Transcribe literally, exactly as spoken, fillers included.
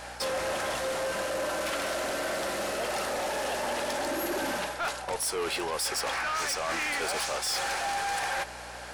Also, he lost his arm, his arm because of us.